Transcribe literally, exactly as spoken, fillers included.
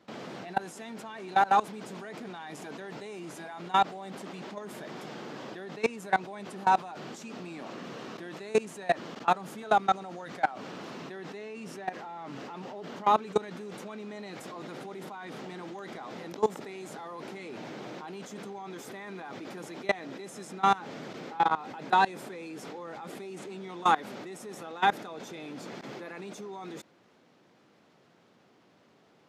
And at the same time, it allows me to recognize that there are days that I'm not going to be perfect. There are days that I'm going to have a cheat meal. There are days that I don't feel I'm not going to work out. There are days that um, I'm probably going to do twenty minutes of the forty-five minute workout. And those days are okay. I need you to understand that, because again, this is not uh, a diet phase or a phase in your life. This is a lifestyle change that I need you to understand.